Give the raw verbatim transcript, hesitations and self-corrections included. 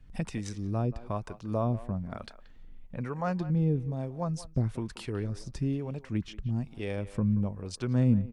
Hetty's light-hearted laugh rang out, and reminded me of my once baffled curiosity when it reached my ear from Nora's domain.